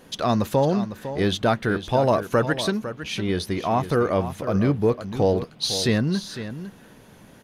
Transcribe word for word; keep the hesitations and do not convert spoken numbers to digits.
On the phone is Doctor Paula Fredrickson. She is the author of a new book called Sin.